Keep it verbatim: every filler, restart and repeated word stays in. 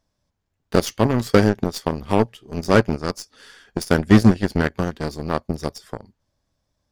Das Spannungsverhältnis von Haupt- und Seitensatz ist ein wesentliches Merkmal der Sonatensatzform.